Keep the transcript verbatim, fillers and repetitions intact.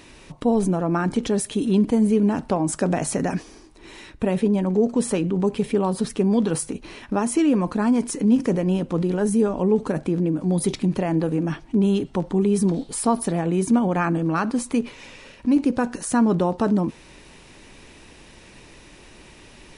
Pozno-romantičarski intenzivna tonska beseda. Prefinjenog ukusa i duboke filozofske mudrosti, Vasilij Mokranjac nikada nije podilazio lukrativnim muzičkim trendovima, ni populizmu socrealizma u ranoj mladosti, niti pak samodopadnom